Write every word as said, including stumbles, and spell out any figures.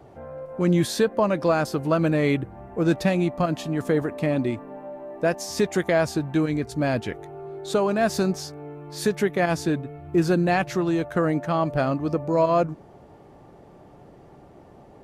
When you sip on a glass of lemonade or the tangy punch in your favorite candy, that's citric acid doing its magic. So in essence, citric acid is a naturally occurring compound with a broad